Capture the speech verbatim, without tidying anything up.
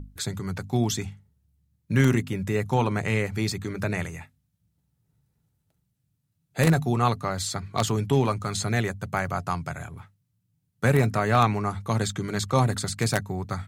yhdeksänkymmentäkuusi, Nyyrikintie kolme E viisikymmentäneljä. Heinäkuun alkaessa asuin Tuulan kanssa neljättä päivää Tampereella. Perjantai-aamuna kahdeskymmeneskahdeksas kesäkuuta